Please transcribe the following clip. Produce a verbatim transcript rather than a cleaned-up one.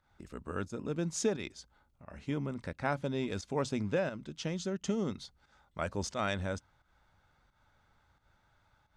For birds that live in cities, our human cacophony is forcing them to change their tunes. Michael Stein has